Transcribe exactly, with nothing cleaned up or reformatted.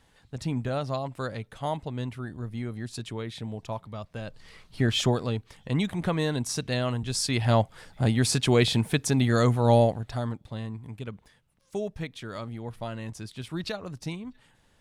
The team does offer a complimentary review of your situation. We'll talk about that here shortly. And you can come in and sit down and just see how uh, your situation fits into your overall retirement plan and get a full picture of your finances. Just reach out to the team.